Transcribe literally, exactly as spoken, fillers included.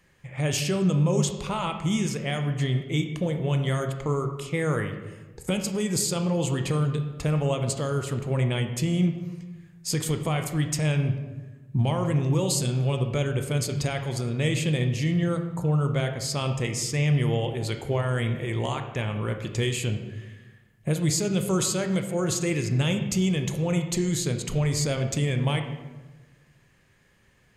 has shown the most pop. He is averaging eight point one yards per carry. Defensively, the Seminoles returned ten of eleven starters from twenty nineteen. six foot five, three ten Marvin Wilson, one of the better defensive tackles in the nation, and junior cornerback Asante Samuel is acquiring a lockdown reputation. As we said in the first segment, Florida State is nineteen and twenty-two since twenty seventeen, and Mike,